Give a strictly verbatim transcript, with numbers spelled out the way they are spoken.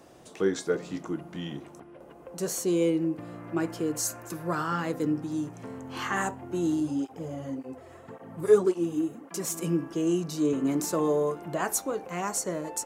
place that he could be. Just seeing my kids thrive and be happy and really just engaging. And so that's what assets